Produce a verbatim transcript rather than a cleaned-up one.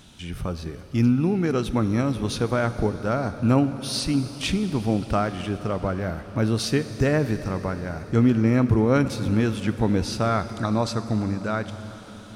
de fazer. Inúmeras manhãs você vai acordar não sentindo vontade de trabalhar, mas você deve trabalhar. Eu me lembro, antes mesmo de começar a nossa comunidade,